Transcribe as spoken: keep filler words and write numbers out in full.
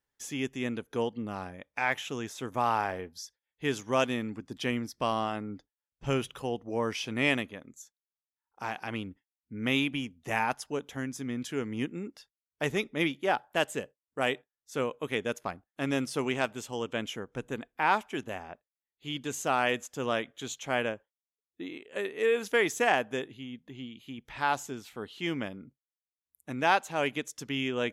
see at the end of GoldenEye actually survives his run-in with the James Bond post-Cold War shenanigans. I, I mean, maybe that's what turns him into a mutant? I think maybe, yeah, that's it, right? So, okay, that's fine. And then so we have this whole adventure. But then after that, he decides to like just try to... It is very sad that he he he passes for human. And that's how he gets to be like